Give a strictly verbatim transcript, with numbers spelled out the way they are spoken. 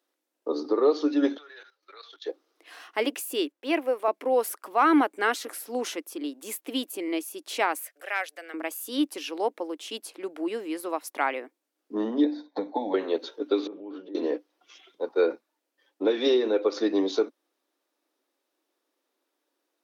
Здравствуйте, Виктория. Здравствуйте. Алексей, первый вопрос к вам от наших слушателей. Действительно, сейчас гражданам России тяжело получить любую визу в Австралию? Нет, такого нет. Это заблуждение. Это навеянное последними событиями.